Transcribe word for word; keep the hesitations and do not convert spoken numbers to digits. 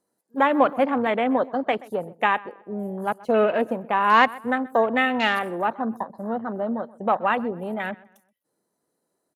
ได้หมด ให้ทำอะไรได้หมด ตั้งแต่เขียนการ์ด อืม รับเชิญ เออ เขียนการ์ด นั่งโต๊ะหน้างาน หรือว่าทำของ ทำนู่นทำได้หมด จะบอกว่าอยู่นี่นะ